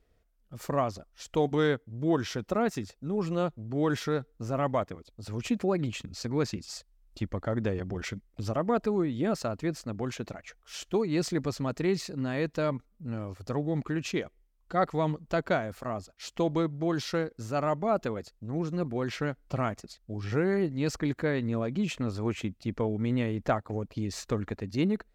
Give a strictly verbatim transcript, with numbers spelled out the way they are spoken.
фраза. Чтобы больше тратить, нужно больше зарабатывать. Звучит логично, согласитесь. Типа, когда я больше зарабатываю, я, соответственно, больше трачу. Что, если посмотреть на это э, в другом ключе? Как вам такая фраза? Чтобы больше зарабатывать, нужно больше тратить. Уже несколько нелогично звучит. Типа, у меня и так вот есть столько-то денег,